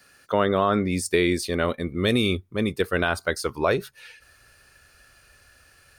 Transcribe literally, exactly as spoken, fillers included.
going on these days, you know, in many, many different aspects of life.